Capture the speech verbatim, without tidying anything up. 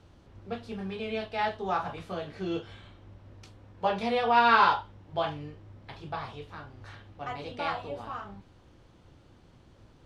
เมื่อกี้มันไม่ได้เรียกแก้ตัวค่ะพี่เฟิร์นคือบอลแค่เรียกว่าบอลอธิบายให้ฟังค่ะบอลไม่ได้แก้ตัว